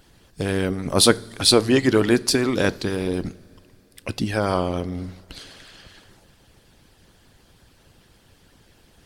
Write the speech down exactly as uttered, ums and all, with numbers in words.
Øhm, og, så, og så virkede det jo lidt til, at, øh, at de her... Øh,